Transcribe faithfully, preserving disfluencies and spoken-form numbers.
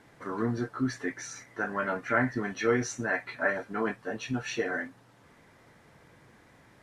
For room's acoustics, then when I'm trying to enjoy a snack I have no intention of sharing.